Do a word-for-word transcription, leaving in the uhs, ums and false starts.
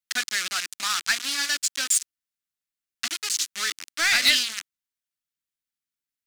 country without his mom. I mean, that's just, I think it's just rude. Right. I mean,